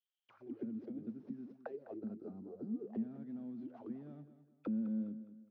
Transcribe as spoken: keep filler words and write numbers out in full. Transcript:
Das ist dieses Einwanderdrama. Ja, genau, Südkorea. Äh,